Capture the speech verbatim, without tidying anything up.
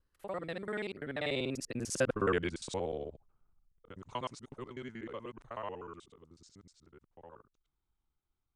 For memory remains in the separated soul, and the possibility of other powers of the sensitive part.